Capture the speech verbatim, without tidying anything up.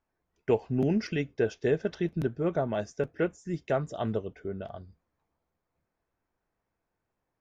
Doch nun schlägt der stellvertretende Bürgermeister plötzlich ganz andere Töne an.